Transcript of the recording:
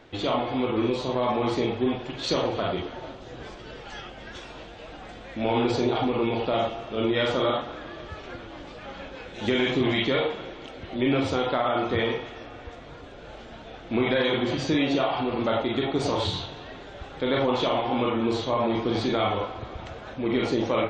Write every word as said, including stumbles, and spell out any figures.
Cheikh Mouhamadou Moustapha mooy seen bunt ci Cheikhul Khadim moom la sëñ Ahmadou Mokhtar doon yeesalaat jële tur bi ca mille neuf cent quarante et un muy daayira bi fi sëriñ Cheikh Ahmadou Mbacké jëkk sos te defoon Cheikh Mouhamadou Moustapha muy président ba mu jël sëñ Fall